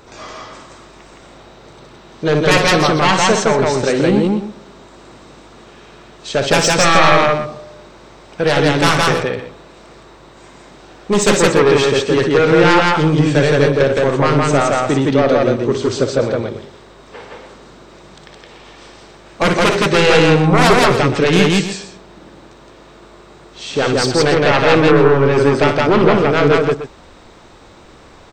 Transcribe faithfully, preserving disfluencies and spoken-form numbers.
Ne întoarcem acasă ca un străin și această realitate ni se potrivește fiecăruia, indiferent de performanța spirituală din cursul săptămânii. Oricât de mult am trăit și am spune că avem un rezultat bun la final de